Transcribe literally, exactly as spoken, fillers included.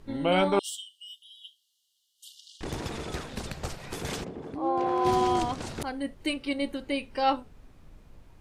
Man, oh, I think you need to take off.